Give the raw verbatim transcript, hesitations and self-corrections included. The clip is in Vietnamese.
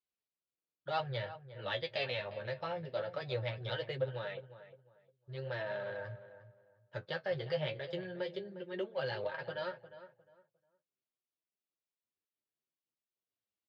Đúng không nhỉ? Loại trái cây nào mà nó có như gọi là có nhiều hạt nhỏ li ti bên ngoài, nhưng mà thực chất á, những cái hạt đó chính mới chính mới đúng gọi là quả của nó.